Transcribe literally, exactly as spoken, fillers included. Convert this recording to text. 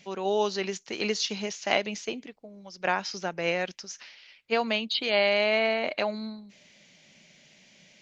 caloroso, eles, te, eles te recebem sempre com os braços abertos. Realmente é, é um